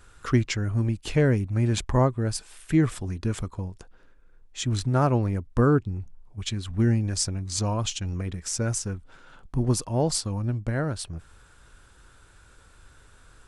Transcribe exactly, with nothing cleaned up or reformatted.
creature whom he carried made his progress fearfully difficult. She was not only a burden, which his weariness and exhaustion made excessive, but was also an embarrassment.